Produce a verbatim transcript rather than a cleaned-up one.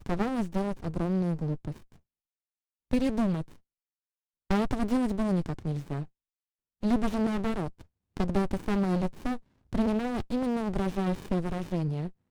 бывало сделать огромную глупость. Передумать. А этого делать было никак нельзя. Либо же наоборот, когда это самое лицо принимало именно угрожающее выражение,